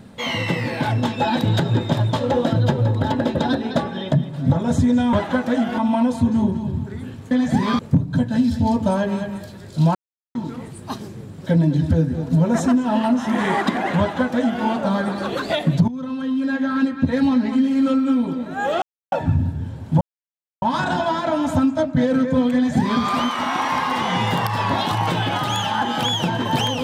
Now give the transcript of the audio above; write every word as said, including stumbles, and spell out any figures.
మలసిన ఒక్కటై మనసులు తెలిసి ఒక్కటైపోతాయి. ఇక్కడ నేను చెప్పేది వలసిన మనసులు ఒక్కటైపోతాయి. దూరమైన గాని ప్రేమ మిగిలినొల్లు వార వారం సంత పేరుతో కలిసి